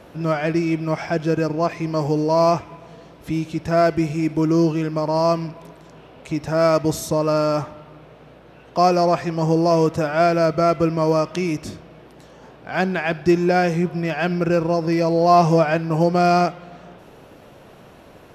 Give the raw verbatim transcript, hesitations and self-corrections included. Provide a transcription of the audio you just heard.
بن علي بن حجر رحمه الله في كتابه بلوغ المرام كتاب الصلاة. قال رحمه الله تعالى: باب المواقيت. عن عبد الله بن عمرو رضي الله عنهما